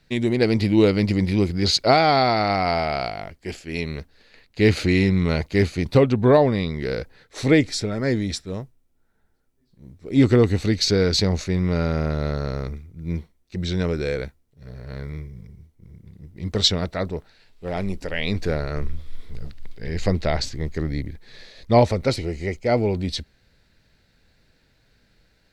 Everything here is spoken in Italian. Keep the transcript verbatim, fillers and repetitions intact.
duemilaventidue duemilaventidue che dirsi, ah, che film, che film, che film. Todd Browning, Freaks, l'hai mai visto? Io credo che Freaks sia un film uh, che bisogna vedere. Uh, impressionato negli anni trenta, è fantastico, incredibile. No, fantastico, che cavolo dice?